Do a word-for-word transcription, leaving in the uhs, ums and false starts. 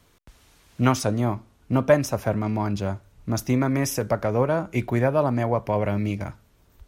No, senyor, no pense fer-me monja; m'estima més ser pecadora i cuidar de la meua pobra amiga.